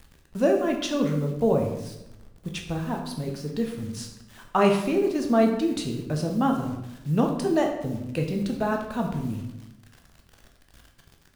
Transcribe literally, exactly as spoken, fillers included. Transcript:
Though my children are boys, which perhaps makes a difference, I feel it is my duty as a mother not to let them get into bad company.